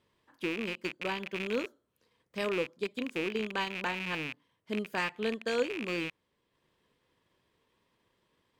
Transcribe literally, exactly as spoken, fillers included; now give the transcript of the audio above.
chủ nghĩa cực đoan trong nước. Theo luật do chính phủ liên bang ban hành, hình phạt lên tới mười